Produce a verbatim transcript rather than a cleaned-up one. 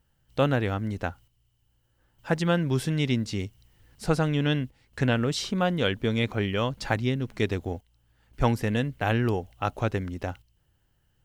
떠나려 합니다. 하지만 무슨 일인지 서상류는 그날로 심한 열병에 걸려 자리에 눕게 되고 병세는 날로 악화됩니다.